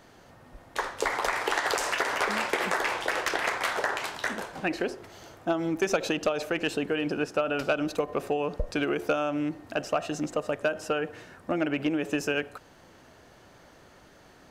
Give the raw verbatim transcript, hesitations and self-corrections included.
Thanks, Chris. Um, this actually ties freakishly good into the start of Adam's talk before to do with um, add slashes and stuff like that. So what I'm going to begin with is a